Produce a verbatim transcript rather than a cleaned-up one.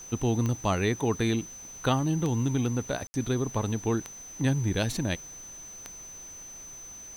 പോകുന്ന പഴയ കോട്ടയിൽ കാണേണ്ട ഒന്നുമില്ലെന്ന് ടാക്സി ഡ്രൈവർ പറഞ്ഞപ്പോൾ ഞാൻ നിരാശനായി.